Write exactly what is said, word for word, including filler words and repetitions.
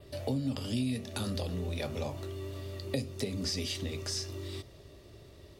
Und redet an der neue Block. Et denkt sich nix.